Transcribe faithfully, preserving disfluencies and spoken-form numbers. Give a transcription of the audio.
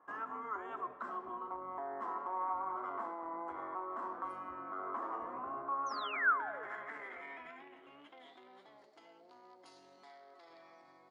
Never ever come